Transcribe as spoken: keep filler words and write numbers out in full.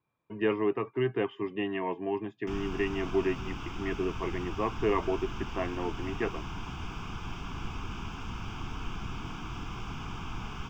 Поддерживает открытое обсуждение возможности внедрения более гибких методов организации работы специального комитета.